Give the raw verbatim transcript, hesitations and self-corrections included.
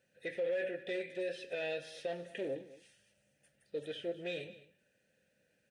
If I were to take this as sum two, so this would mean